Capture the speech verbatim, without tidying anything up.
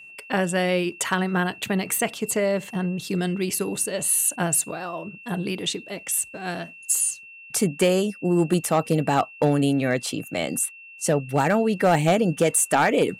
as a talent management executive and human resources as well, and leadership experts. Today, we will be talking about owning your achievements. So why don't we go ahead and get started?